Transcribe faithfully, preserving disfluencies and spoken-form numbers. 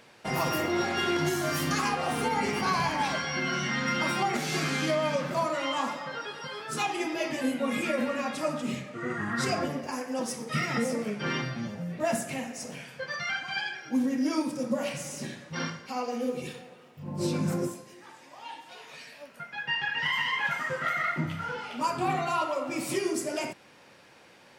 I have a forty-five, a forty-six-year-old daughter-in-law. Some of you maybe were here when I told you she had been diagnosed with cancer, breast cancer. We removed the breast. Hallelujah. Jesus. My daughter-in-law will refuse to let